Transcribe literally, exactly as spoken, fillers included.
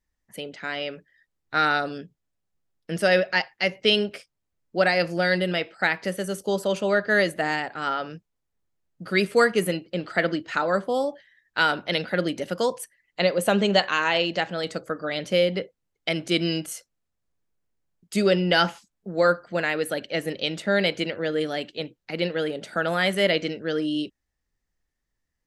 same time. Um, and so I, I, I think what I have learned in my practice as a school social worker is that um, grief work is in, incredibly powerful um, and incredibly difficult. And it was something that I definitely took for granted and didn't do enough work when I was like as an intern. It didn't really like, in, I didn't really internalize it. I didn't really